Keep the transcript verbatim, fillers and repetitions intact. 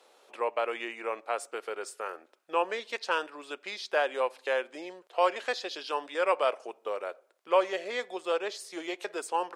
را برای ایران پس بفرستند. نامه‌ای که چند روز پیش دریافت کردیم تاریخ ششم ژانویه را بر خود دارد. لایحه گزارش سی و یکم دسامبر